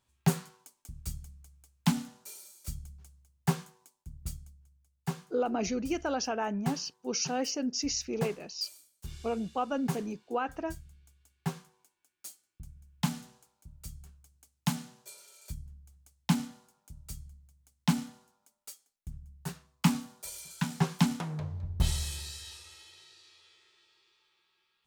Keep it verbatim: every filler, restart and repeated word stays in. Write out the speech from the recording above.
La majoria de les aranyes posseeixen sis fileres, però en poden tenir quatre.